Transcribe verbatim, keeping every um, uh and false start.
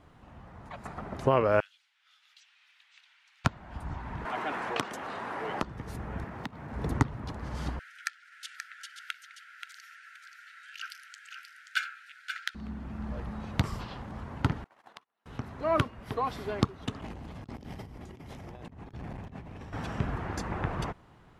It's my bad. Got him! Cross his ankles.